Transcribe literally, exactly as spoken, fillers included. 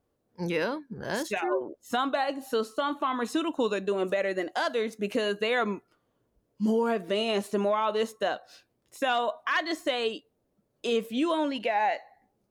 Yeah, that's so true. Some bags, so some pharmaceuticals are doing better than others because they're more advanced and more all this stuff. So I just say, if you only got